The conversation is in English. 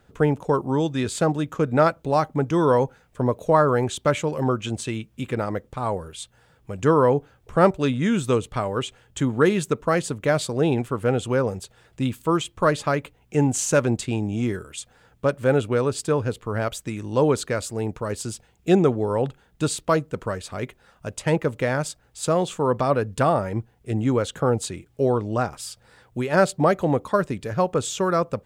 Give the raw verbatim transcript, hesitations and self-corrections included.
The Supreme Court ruled the Assembly could not block Maduro from acquiring special emergency economic powers. Maduro promptly used those powers to raise the price of gasoline for Venezuelans, the first price hike in seventeen years. But Venezuela still has perhaps the lowest gasoline prices in the world, despite the price hike. A tank of gas sells for about a dime in U S currency or less. We asked Michael McCarthy to help us sort out the